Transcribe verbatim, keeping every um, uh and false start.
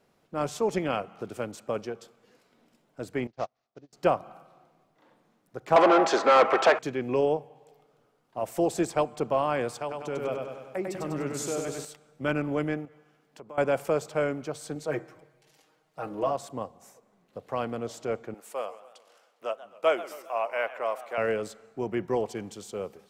Now, sorting out the defence budget has been tough, but it's done. The Covenant is now protected in law. Our forces Help to Buy has helped over eight hundred service men and women to buy their first home just since April. And last month, the Prime Minister confirmed that both our aircraft carriers will be brought into service.